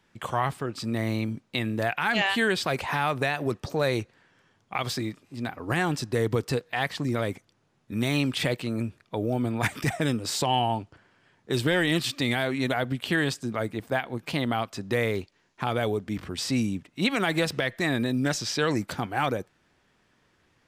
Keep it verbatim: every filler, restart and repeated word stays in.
Crawford's name in that. I'm yeah. curious, like, how that would play. Obviously, he's not around today, but to actually, like, name checking a woman like that in a song is very interesting. I, you know, I'd be curious to, like, if that would came out today, how that would be perceived. Even, I guess, back then, and didn't necessarily come out at.